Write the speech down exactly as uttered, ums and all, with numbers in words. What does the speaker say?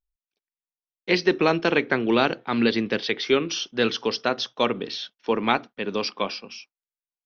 És de planta rectangular amb les interseccions dels costats corbes, format per dos cossos.